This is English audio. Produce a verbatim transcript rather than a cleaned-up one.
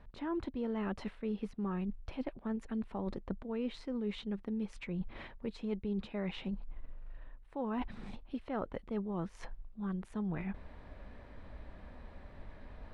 Charmed to be allowed to free his mind, Ted at once unfolded the boyish solution of the mystery which he had been cherishing, for he felt that there was one somewhere.